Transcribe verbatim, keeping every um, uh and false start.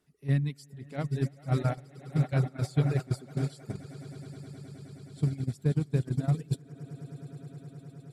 inextricable a la encarnación de Jesucristo, su ministerio terrenal.